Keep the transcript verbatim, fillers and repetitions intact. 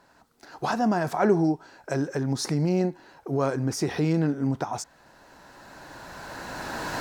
وهذا ما يفعله المسلمين والمسيحيين المتعصبين.